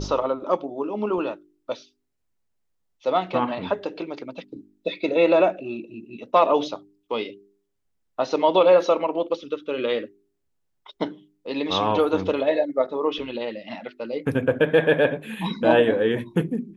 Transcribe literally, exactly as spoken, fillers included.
تقتصر على الاب والام والاولاد بس. زمان كان يعني صح. حتى كلمه لما تحكي تحكي العيله، لا ال- ال- الاطار اوسع شويه. هسه موضوع العيله صار مربوط بس بدفتر العيله. اللي مش اه جو دفتر فهمت. العيله انا بعتبروش من العيله، يعني عرفت علي؟ ايوه ايوه